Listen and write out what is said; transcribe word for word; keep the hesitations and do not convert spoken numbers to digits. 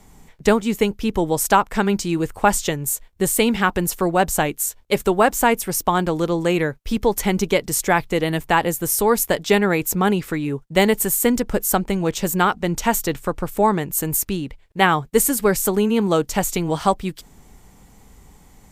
Don't you think people will stop coming to you with questions? The same happens for websites. If the websites respond a little later, people tend to get distracted, and if that is the source that generates money for you, then it's a sin to put something which has not been tested for performance and speed. Now, this is where Selenium load testing will help you.